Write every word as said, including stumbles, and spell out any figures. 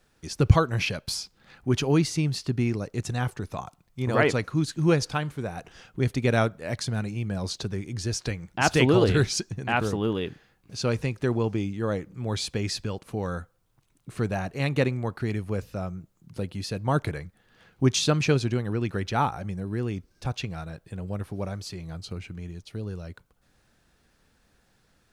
is the partnerships, which always seems to be like, it's an afterthought. You know, right. It's like, who's who has time for that? We have to get out X amount of emails to the existing Absolutely. stakeholders in the Absolutely. group. So I think there will be, you're right, more space built for for that, and getting more creative with, um, like you said, marketing, which some shows are doing a really great job. I mean, they're really touching on it in a wonderful, what I'm seeing on social media. It's really like,